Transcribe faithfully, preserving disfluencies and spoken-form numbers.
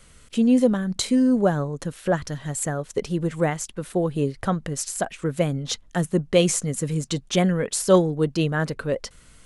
She knew the man too well to flatter herself that he would rest before he had compassed such revenge as the baseness of his degenerate soul would deem adequate.